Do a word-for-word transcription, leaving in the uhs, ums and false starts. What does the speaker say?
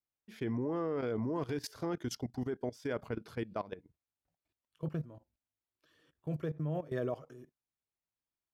est moins, euh, moins restreint que ce qu'on pouvait penser après le trade d'Harden. Complètement. Complètement. Et alors,